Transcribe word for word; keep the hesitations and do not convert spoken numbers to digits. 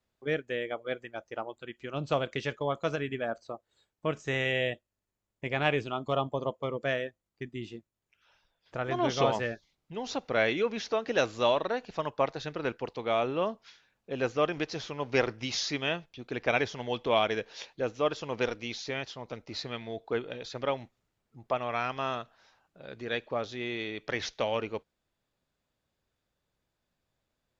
Verde, Capoverde mi attira molto di più. Non so perché cerco qualcosa di diverso. Forse le Canarie sono ancora un po' troppo europee? Che dici? Tra le Non lo due so, cose. non saprei. Io ho visto anche le Azzorre che fanno parte sempre del Portogallo e le Azzorre invece sono verdissime, più che le Canarie sono molto aride. Le Azzorre sono verdissime, ci sono tantissime mucche, eh, sembra un, un panorama eh, direi quasi preistorico.